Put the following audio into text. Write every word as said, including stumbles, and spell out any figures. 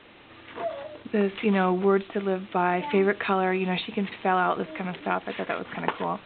those, you know, words to live by, favorite color, you know, she can spell out this kind of stuff. I thought that was kind of cool.